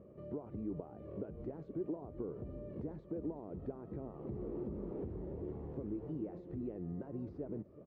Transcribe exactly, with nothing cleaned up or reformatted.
Brought to you by the Daspit Law Firm, daspit law dot com. From the E S P N ninety-seven